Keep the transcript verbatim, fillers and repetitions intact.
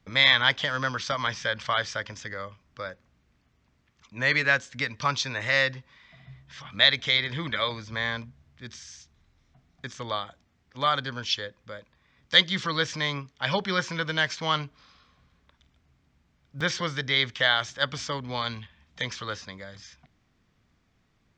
Man, I can't remember something I said five seconds ago, but maybe that's getting punched in the head, medicated, who knows, man. It's it's a lot. A lot of different shit, but thank you for listening. I hope you listen to the next one. This was the Dave Cast, episode one. Thanks for listening, guys.